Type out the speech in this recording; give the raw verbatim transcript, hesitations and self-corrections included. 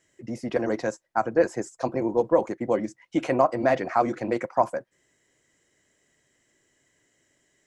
D C generators after this. His company will go broke if people are using. He cannot imagine how you can make a profit.